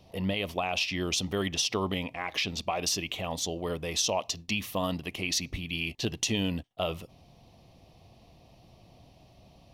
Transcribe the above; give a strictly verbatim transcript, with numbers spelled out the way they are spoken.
in May of last year, some very disturbing actions by the city council where they sought to defund the K C P D to the tune of